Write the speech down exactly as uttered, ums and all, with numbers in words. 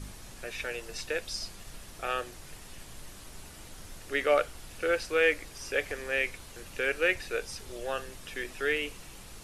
as shown in the steps. Um, we got first leg, second leg, and third leg, so that's one, two, three,